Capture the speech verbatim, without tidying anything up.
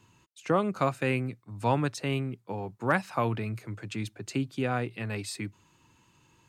Strong coughing, vomiting, or breath holding can produce petechiae in a super.